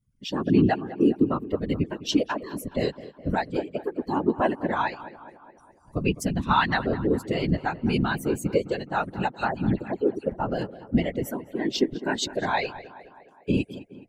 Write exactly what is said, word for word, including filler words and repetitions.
ශාවරීලා හේතු බවට වන විපක්ෂයේ අදහසට රජයේ එකඟතාව පළ කරයි. කොවිඩ් සඳහා නව බූස්ටර් එනතක් මේ මාසයේ සිට ජනතාවට ලබා දීමට කටයුතු කරන බව මෙරට සෞඛ්‍ය අංශය ප්‍රකාශ කරයි. ඒකී